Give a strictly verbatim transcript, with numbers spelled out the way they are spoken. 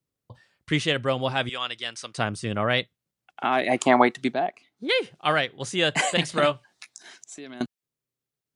Appreciate it, bro. And we'll have you on again sometime soon. All right. I, I can't wait to be back. Yay. All right. We'll see you. Thanks, bro. See you, man.